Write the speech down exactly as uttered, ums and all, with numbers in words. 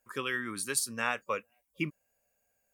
killer, he was this and that, but he